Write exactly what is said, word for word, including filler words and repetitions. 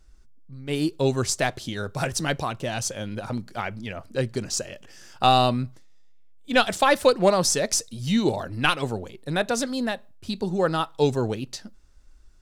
may overstep here, but it's my podcast and I'm, I'm you know, I'm going to say it. Um, you know, at five foot one oh six, you are not overweight. And that doesn't mean that people who are not overweight